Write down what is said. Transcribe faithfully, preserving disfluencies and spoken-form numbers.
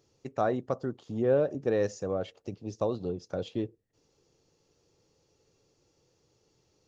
Tá, ir pra Turquia e Grécia. Eu acho que tem que visitar os dois, cara. Acho que